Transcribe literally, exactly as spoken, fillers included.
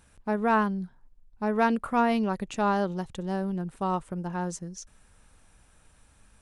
I ran. I ran crying like a child left alone and far from the houses.